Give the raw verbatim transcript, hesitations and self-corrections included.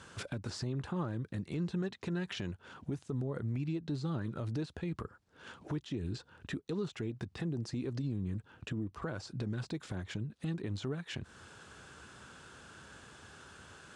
At the same time, an intimate connection with the more immediate design of this paper, which is to illustrate the tendency of the Union to repress domestic faction and insurrection.